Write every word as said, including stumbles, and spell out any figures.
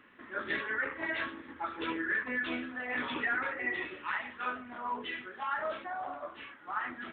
I don't know, but I don't know.